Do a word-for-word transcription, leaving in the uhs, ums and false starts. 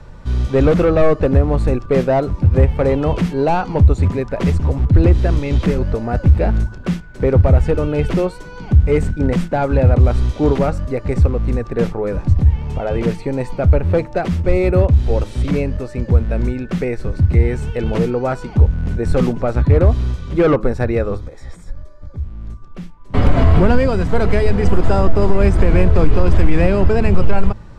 Del otro lado tenemos el pedal de freno. La motocicleta es completamente automática, pero para ser honestos es inestable a dar las curvas, ya que solo tiene tres ruedas. Para diversión está perfecta, pero por ciento cincuenta mil pesos, que es el modelo básico de solo un pasajero, yo lo pensaría dos veces. Bueno amigos, espero que hayan disfrutado todo este evento y todo este video. Pueden encontrar más